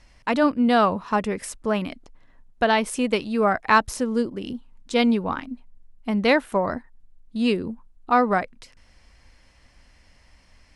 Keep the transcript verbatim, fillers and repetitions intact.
I don't know how to explain it, but I see that you are absolutely genuine, and therefore, you are right.